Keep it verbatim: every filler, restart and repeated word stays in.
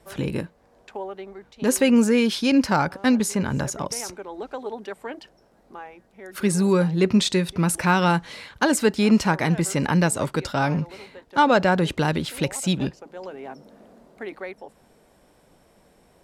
Pflege. Deswegen sehe ich jeden Tag ein bisschen anders aus. Frisur, Lippenstift, Mascara, alles wird jeden Tag ein bisschen anders aufgetragen. Aber dadurch bleibe ich flexibel.